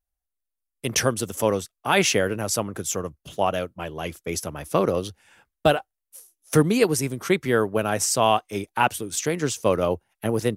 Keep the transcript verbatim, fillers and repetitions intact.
in terms of the photos I shared and how someone could sort of plot out my life based on my photos. But for me, it was even creepier when I saw a absolute stranger's photo, and within